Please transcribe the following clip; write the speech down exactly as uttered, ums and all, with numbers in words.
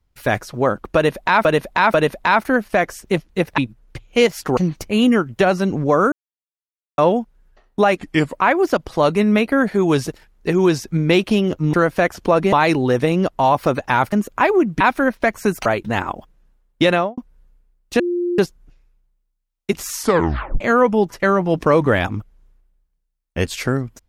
Effects work. But if af- but if af- but if After Effects if if a pissed container doesn't work, oh, like if I was a plugin maker who was who was making After Effects plugin by living off of After Effects, I would be After Effects is right now. You know? Just just it's so terrible, terrible program. It's true.